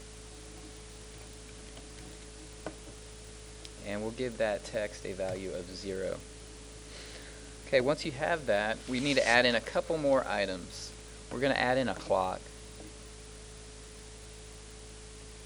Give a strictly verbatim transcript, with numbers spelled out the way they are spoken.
And we'll give that text a value of zero. Okay, once you have that, we need to add in a couple more items. We're going to add in a clock.